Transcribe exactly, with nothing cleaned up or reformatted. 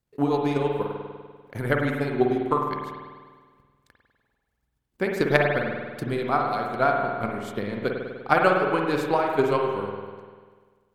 will be over, and everything will be perfect. Things have happened to me in my life that I don't understand, but I know that when this life is over,